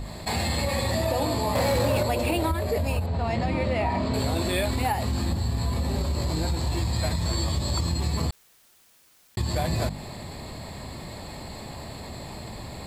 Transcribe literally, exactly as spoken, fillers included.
Don't, like, hang on to me so I know you're there. Hang on to you? Yes. You have a cheap backpack. Cheap backpack.